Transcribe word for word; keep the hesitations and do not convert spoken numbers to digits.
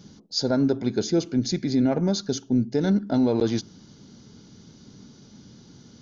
seran d'aplicació els principis i normes que es contenen en la legislació.